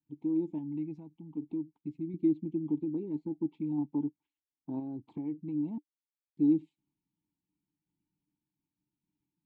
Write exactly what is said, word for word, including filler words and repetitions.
करते हो या फैमिली के साथ तुम करते हो, किसी भी केस में तुम करते हो, भाई ऐसा कुछ यहाँ पर थ्रेट नहीं है, सेफ